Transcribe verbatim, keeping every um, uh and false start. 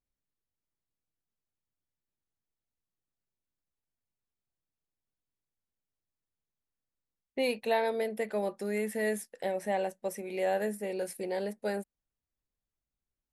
Sí, claramente, como tú dices, eh, o sea, las posibilidades de los finales pueden